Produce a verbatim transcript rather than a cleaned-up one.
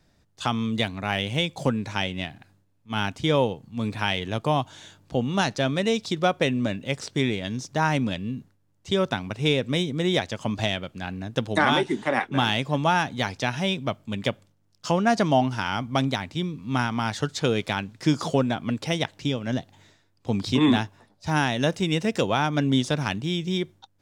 ทำอย่างไรให้คนไทยเนี่ยมาเที่ยวเมืองไทยแล้วก็ผมอาจจะไม่ได้คิดว่าเป็นเหมือน experience ได้เหมือนเที่ยวต่างประเทศไม่ไม่ได้อยากจะ compare แบบนั้นนะแต่ผมว่าหมายความว่าอยากจะให้แบบเหมือนกับเขาน่าจะมองหาบางอย่างที่มามาชดเชยกันคือคนอ่ะมันแค่อยากเที่ยวนั่นแหละผมคิดนะใช่แล้วทีนี้ถ้าเกิดว่ามันมีสถานที่ที่